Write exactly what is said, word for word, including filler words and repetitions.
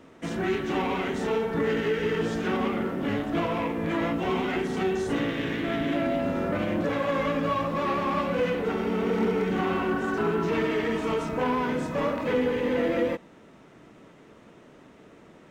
Rejoice, O Christian, lift up your voice and sing. Eternal hallelujahs to Jesus Christ the King.